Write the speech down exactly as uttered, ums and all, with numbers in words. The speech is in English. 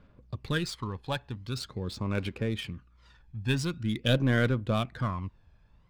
a place for reflective discourse on education. Visit the ed narrative dot com